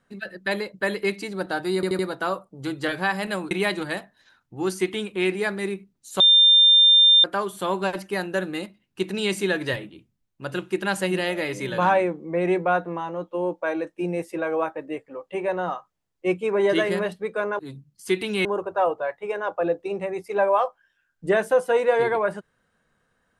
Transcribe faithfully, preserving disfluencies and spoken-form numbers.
पहले पहले एक चीज बता दो, ये ये बताओ, जो जगह है ना, एरिया जो है, वो सिटिंग एरिया मेरी सौ, बताओ सौ गज के अंदर में कितनी एसी लग जाएगी, मतलब कितना सही रहेगा एसी लगाना। भाई मेरी बात मानो तो पहले तीन एसी लगवा के देख लो, ठीक है ना। एक ही भैया, ठीक है, इन्वेस्ट भी करना सिटिंग मूर्खता होता है, ठीक है ना। पहले तीन एसी लगवाओ, जैसा सही रहेगा वैसा